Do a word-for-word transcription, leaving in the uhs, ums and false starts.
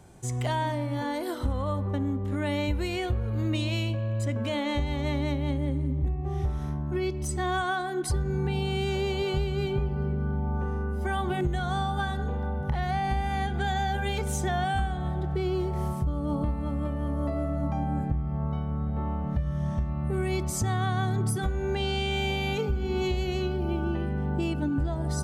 Sky, I hope and pray we'll meet again. Return to me from where no one ever returned before. Return to me, even lost